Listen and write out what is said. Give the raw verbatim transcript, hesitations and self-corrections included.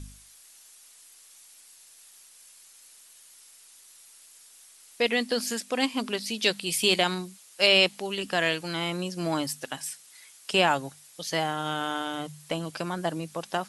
Pero entonces, por ejemplo, si yo quisiera mm, eh, publicar alguna de mis muestras, ¿qué hago? O sea, tengo que mandar mi portafolio